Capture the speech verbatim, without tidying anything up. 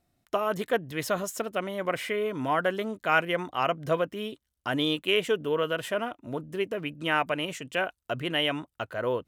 सप्ताधिकद्विसहस्रतमे वर्षे माडेलिङ्ग् कार्यम् आरब्धवती, अनेकेषु दूरदर्शनमुद्रितविज्ञापनेषु च अभिनयम् अकरोत्।